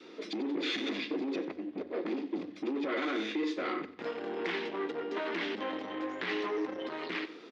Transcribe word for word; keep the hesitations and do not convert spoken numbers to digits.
Mucha, mucha ganas de fiesta.